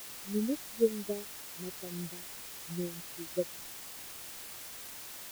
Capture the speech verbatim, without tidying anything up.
ꯅꯨꯃꯤꯠ ꯌꯨꯡꯕ ꯃꯇꯝꯗ ꯅꯣꯡ ꯆꯨꯒꯗ꯭ꯔꯥ?